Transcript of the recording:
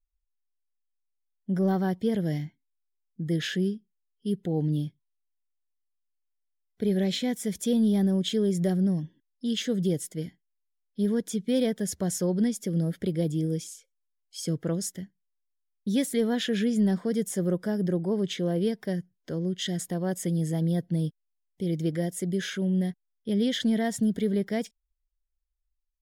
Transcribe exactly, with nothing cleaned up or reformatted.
Глава первая. Дыши и помни. Превращаться в тень я научилась давно, еще в детстве. И вот теперь эта способность вновь пригодилась. Все просто. Если ваша жизнь находится в руках другого человека, то лучше оставаться незаметной, передвигаться бесшумно и лишний раз не привлекать